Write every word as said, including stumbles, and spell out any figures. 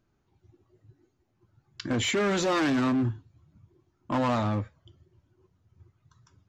As sure as I am alive.